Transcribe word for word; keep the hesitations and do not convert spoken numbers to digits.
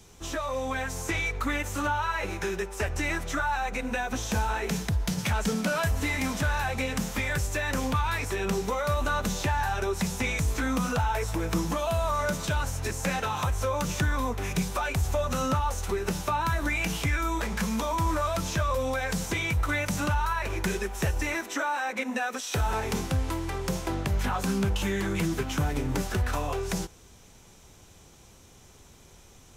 Show where secrets lie, the detective dragon never shy. Chasm the dealing dragon, fierce and wise. In a world of shadows he sees through lies. With a roar of justice and a heart so true, he fights for the lost with a fiery hue. In Kamuro show where secrets lie, the detective dragon never shy. Chasm the Kiryu, the dragon with the cause.